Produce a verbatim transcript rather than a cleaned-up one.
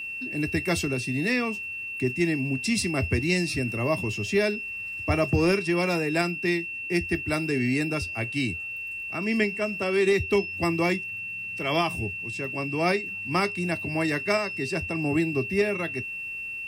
en este caso las Irineos, que tienen muchísima experiencia en trabajo social, para poder llevar adelante este plan de viviendas aquí. A mí me encanta ver esto cuando hay trabajo, o sea, cuando hay máquinas como hay acá, que ya están moviendo tierra, que